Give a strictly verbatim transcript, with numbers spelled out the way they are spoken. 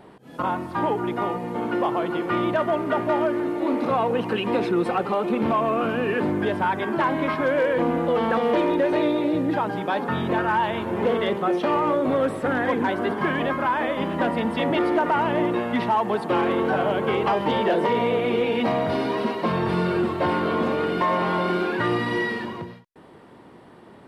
Das Publikum war heute wieder wundervoll und traurig klingt der Schlussakkord in Moll. Wir sagen Dankeschön und auf Wiedersehen. Schauen Sie bald wieder rein, denn etwas Schau muss sein. Und heißt es Bühne frei, dann sind Sie mit dabei. Die Schau muss weitergehen, auf Wiedersehen.